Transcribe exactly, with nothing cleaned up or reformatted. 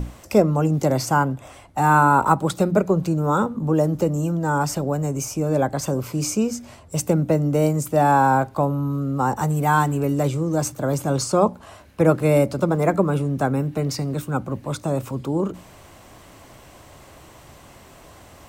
que és molt interessant. Uh, apostem per continuar, volem tenir una següent edició de la Casa d'Oficis, estem pendents de com anirà a nivell d'ajudes a través del S O C, però que de tota manera com a Ajuntament pensem que és una proposta de futur.